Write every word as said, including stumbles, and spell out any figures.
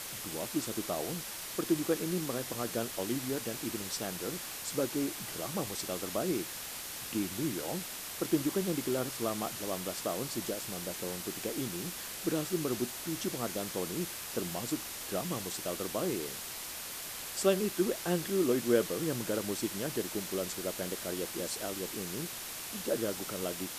dua puluh satu tahun, pertunjukan ini meraih penghargaan Olivier dan Evening Standard sebagai drama musikal terbaik. Di New York, pertunjukan yang digelar selama delapan belas tahun sejak seribu sembilan ratus delapan puluh tiga ini berhasil merebut tujuh penghargaan Tony, termasuk drama musikal terbaik. Selain itu, Andrew Lloyd Webber yang menggarap musiknya dari kumpulan cerita pendek karya T S Eliot ini tidak diragukan lagi